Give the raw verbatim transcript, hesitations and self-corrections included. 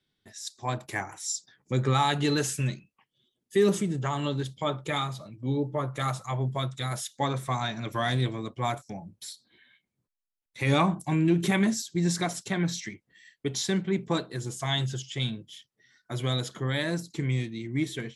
this podcast. We're glad you're listening. Feel free to download this podcast on Google Podcasts, Apple Podcasts, Spotify, and a variety of other platforms. Here on The New Chemist, we discuss chemistry, which simply put is a science of change, as well as careers, community, research,